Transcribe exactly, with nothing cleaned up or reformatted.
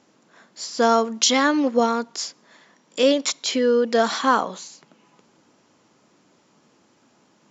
So Jem walked into the house.